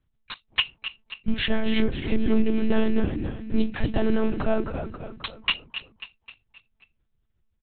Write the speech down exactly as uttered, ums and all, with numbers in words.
Mushanju emirundi munaana n'itaano na mukaaga